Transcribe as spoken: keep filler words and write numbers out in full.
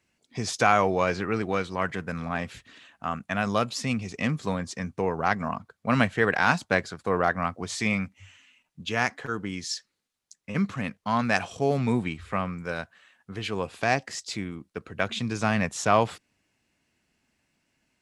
his style was. It really was larger than life. Um, and I loved seeing his influence in Thor Ragnarok. One of my favorite aspects of Thor Ragnarok was seeing Jack Kirby's imprint on that whole movie, from the visual effects to the production design itself.